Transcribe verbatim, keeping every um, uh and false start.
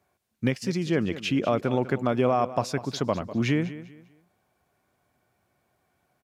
Nechci říct, že je měkčí, ale ten loket nadělá paseku třeba na kůži